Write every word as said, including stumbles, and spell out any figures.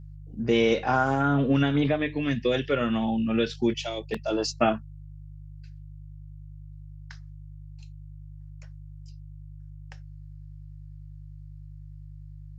De, ah, una amiga me comentó él, pero no, no lo he escuchado. ¿Qué tal está?